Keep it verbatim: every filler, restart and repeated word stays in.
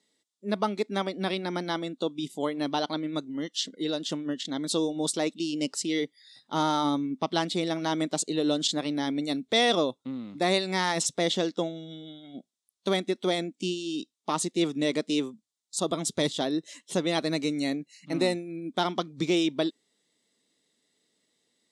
nabanggit na, na rin naman namin to before na balak namin mag-merch, i-launch yung merch namin. So, most likely, next year, um, paplansyahin lang namin, tas ilo-launch na rin namin yan. Pero, mm. dahil nga special tong twenty twenty, positive, negative, sobrang special, sabihin natin na ganyan. And mm. then, parang pagbigay, bal-